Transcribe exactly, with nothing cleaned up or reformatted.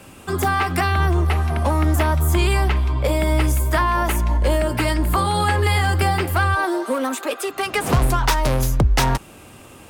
Untergang, unser Ziel ist das, irgendwo im Irgendwann. Hol am Späti pinkes Wassereis.